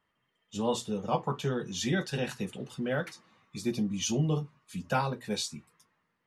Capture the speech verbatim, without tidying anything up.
Zoals de rapporteur zeer terecht heeft opgemerkt, is dit een bijzonder vitale kwestie.